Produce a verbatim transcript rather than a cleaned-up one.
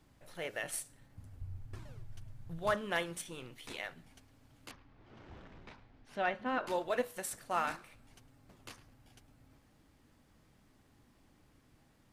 play this. one nineteen p m So I thought, well, what if this clock